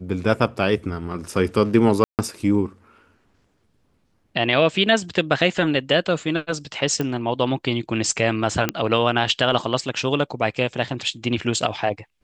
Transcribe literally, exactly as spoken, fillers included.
بالداتا بتاعتنا، ما السايتات دي معظمها سكيور. يعني هو في ناس بتبقى خايفة من الداتا، وفي ناس بتحس ان الموضوع ممكن يكون سكام مثلا، او لو انا هشتغل اخلص لك شغلك وبعد كده في الاخر انت مش هتديني فلوس او حاجة.